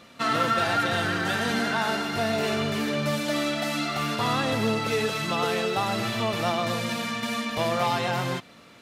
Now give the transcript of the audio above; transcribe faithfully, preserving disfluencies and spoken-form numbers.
No better men have failed. I will give my life for love, for I am